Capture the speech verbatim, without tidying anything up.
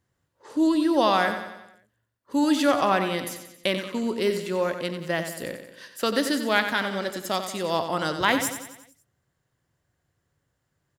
Who you are, who's your audience, and who is your investor. So this is where I kind of wanted to talk to you all on a life